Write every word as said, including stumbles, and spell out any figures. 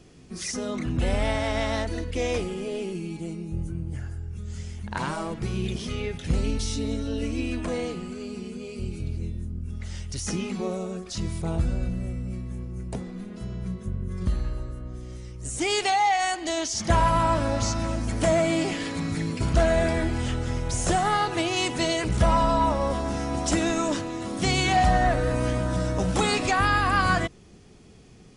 Some navigating, I'll be here patiently waiting to see what you find. 'Cause even the stars, they burn, some even fall to the earth. We got